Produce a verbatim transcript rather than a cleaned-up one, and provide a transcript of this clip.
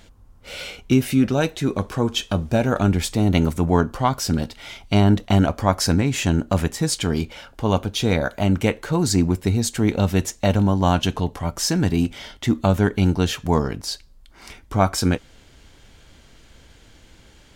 If you'd like to approach a better understanding of the word proximate and an approximation of its history, pull up a chair and get cozy with the history of its etymological proximity to other English words. Proximate